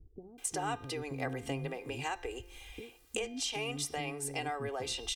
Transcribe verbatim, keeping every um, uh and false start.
stopped doing everything to make me happy, it changed things in our relationship.